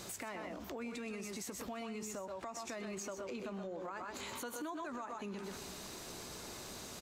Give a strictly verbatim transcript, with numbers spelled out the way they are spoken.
scale. All you're doing is disappointing yourself, frustrating yourself even more, right? So it's not the right thing to do.